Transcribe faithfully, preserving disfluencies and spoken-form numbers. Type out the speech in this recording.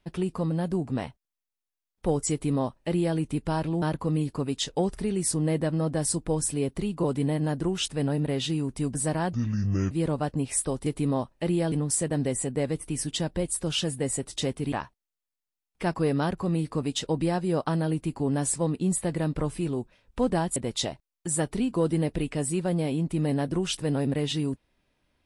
klikom na dugme. Podsjetimo, reality parlu Marko Miljković otkrili su nedavno da su poslije tri godine na društvenoj mreži YouTube zaradili nevjerovatnih stotjetimo, rijalinu sedamdeset devet tisuća petsto šezdeset četiri. Kako je Marko Miljković objavio analitiku na svom Instagram profilu, podaci sljedeće. Za tri godine prikazivanja intime na društvenoj mreži YouTube